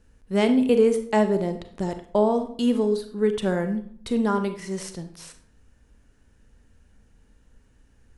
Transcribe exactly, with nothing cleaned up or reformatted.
then it is evident that all evils return to non-existence.